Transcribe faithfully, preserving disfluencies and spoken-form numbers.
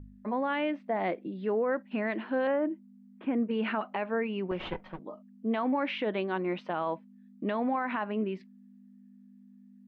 Normalize that your parenthood can be however you wish it to look. No more shoulding on yourself. No more having these